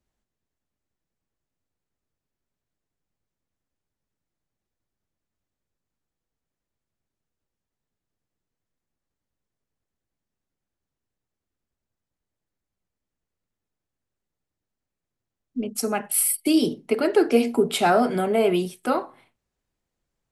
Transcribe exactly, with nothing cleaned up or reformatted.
Midsommar. Sí, te cuento que he escuchado, no la he visto.